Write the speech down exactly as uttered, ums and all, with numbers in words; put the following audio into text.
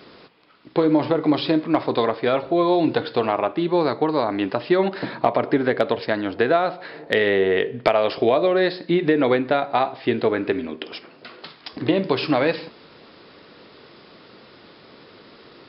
Podemos ver como siempre una fotografía del juego, un texto narrativo, de acuerdo, de ambientación, a partir de catorce años de edad, eh, para dos jugadores y de noventa a ciento veinte minutos. Bien, pues una vez